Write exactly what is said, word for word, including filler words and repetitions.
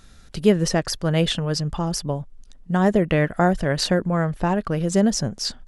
To give this explanation was impossible. Neither dared Arthur assert more emphatically his innocence.